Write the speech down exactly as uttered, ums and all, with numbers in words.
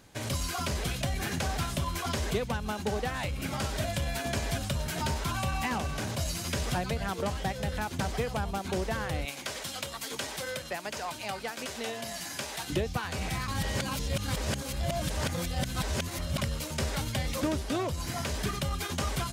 เดี๋ยววางมัมโบได้แอลใครไม่ทำร็อกแบ็กนะครับทำเกรดวางมัมโบได้แต่มันจะออกแอลยากนิดนึงเดินไปสู้ๆ